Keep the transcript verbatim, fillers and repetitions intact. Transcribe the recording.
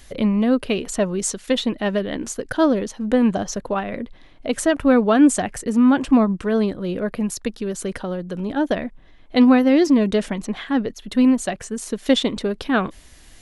In no case have we sufficient evidence that colors have been thus acquired, except where one sex is much more brilliantly or conspicuously colored than the other, and where there is no difference in habits between the sexes sufficient to account